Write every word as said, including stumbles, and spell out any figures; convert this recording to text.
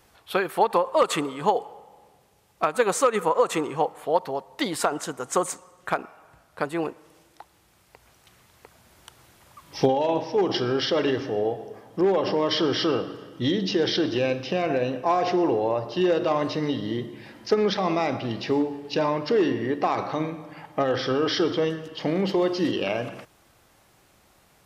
所以佛陀二请以后，啊，这个舍利弗二请以后，佛陀第三次的折止，看，看经文。佛复持舍利弗，若说世事，一切世间天人阿修罗皆当惊疑。增上慢比丘将坠于大坑。尔时世尊重说偈言。